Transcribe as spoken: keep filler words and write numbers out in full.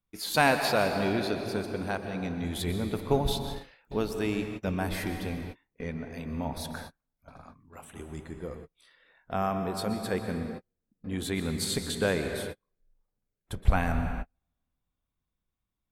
It's sad, sad news that has been happening in New Zealand, of course, was the, the mass shooting in a mosque um, roughly a week ago. Um, it's only taken New Zealand six days to plan